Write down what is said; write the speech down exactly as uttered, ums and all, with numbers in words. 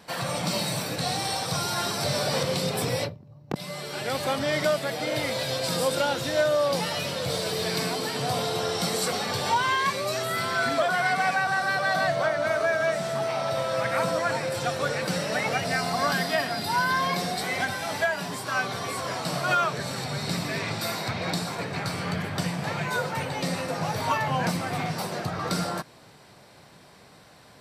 Meus amigos aqui no Brasil.